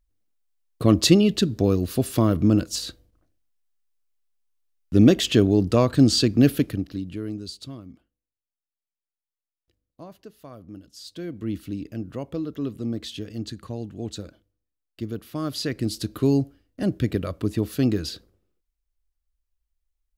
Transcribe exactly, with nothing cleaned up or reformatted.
Continue to boil for five minutes. The mixture will darken significantly during this time. After five minutes, stir briefly and drop a little of the mixture into cold water. Give it five seconds to cool and pick it up with your fingers.